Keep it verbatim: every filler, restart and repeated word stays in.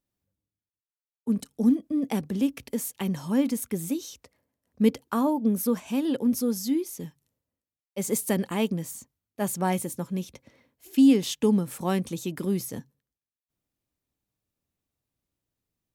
Und unten erblickt es ein holdes Gesicht, mit Augen so hell und so süße. Es ist sein eigenes, das weiß es noch nicht, viel stumme, freundliche Grüße.